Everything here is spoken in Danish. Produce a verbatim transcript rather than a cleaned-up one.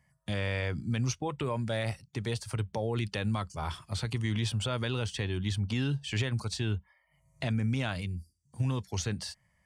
Øh, men nu spurgte du om, hvad det bedste for det borgerlige Danmark var, og så kan vi jo ligesom, så er valgresultatet jo ligesom givet. Socialdemokratiet er med mere end hundrede procent